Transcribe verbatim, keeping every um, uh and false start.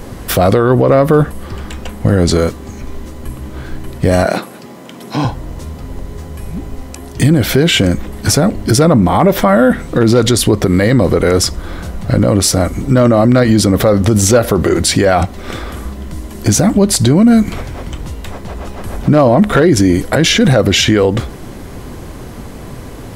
feather or whatever. Where is it? Yeah. Oh. Inefficient. Is that is that a modifier? Or is that just what the name of it is? I noticed that. No, no, I'm not using a feather. The Zephyr boots, yeah. Is that what's doing it? No, I'm crazy. I should have a shield.